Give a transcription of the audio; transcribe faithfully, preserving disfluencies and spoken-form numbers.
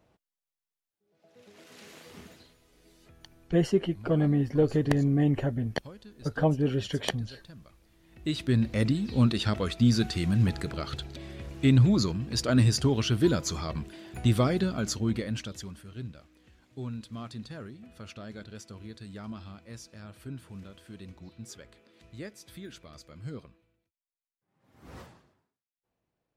Basic Economy is located in main cabin, but comes with restrictions. Ich bin Eddie und ich habe euch diese Themen mitgebracht. In Husum ist eine historische Villa zu haben, die Weide als ruhige Endstation für Rinder. Und Martin Terry versteigert restaurierte Yamaha S R fünfhundert für den guten Zweck. Jetzt viel Spaß beim Hören.